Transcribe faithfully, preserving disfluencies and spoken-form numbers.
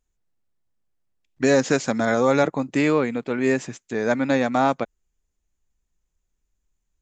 Bien, César, me agradó hablar contigo y no te olvides, este, dame una llamada